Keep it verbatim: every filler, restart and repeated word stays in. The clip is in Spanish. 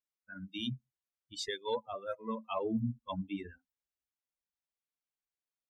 Dandí y llegó a verlo aún con vida.